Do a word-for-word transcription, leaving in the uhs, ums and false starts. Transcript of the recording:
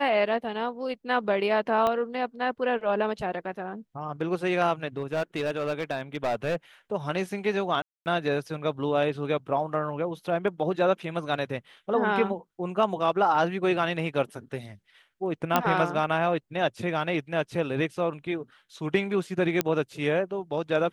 Era था ना वो इतना बढ़िया था और उन्हें अपना पूरा रौला मचा रखा था। हाँ बिल्कुल सही कहा आपने, दो हज़ार तेरह चौदह के टाइम की बात है। तो हनी सिंह के जो गाना, जैसे उनका ब्लू आइज हो गया, ब्राउन रन हो गया, उस टाइम पे बहुत ज्यादा फेमस गाने थे। मतलब उनके हाँ। मु- उनका मुकाबला आज भी कोई गाने नहीं कर सकते हैं। वो इतना फेमस हाँ। गाना है और इतने अच्छे गाने, इतने अच्छे लिरिक्स, और उनकी शूटिंग भी उसी तरीके बहुत अच्छी है, तो बहुत ज्यादा